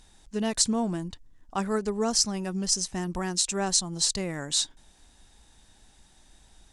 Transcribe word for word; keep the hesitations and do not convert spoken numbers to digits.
The next moment I heard the rustling of Missus Van Brandt's dress on the stairs.